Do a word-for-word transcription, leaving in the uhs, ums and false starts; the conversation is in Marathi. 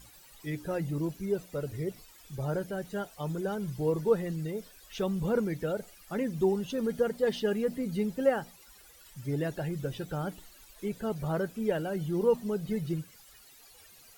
एका युरोपीय स्पर्धेत भारताच्या अमलान बोर्गोहेनने शंभर मीटर आणि दोनशे मीटरच्या शर्यती जिंकल्या. गेल्या काही दशकात एका भारतीयाला युरोपमध्ये जिंक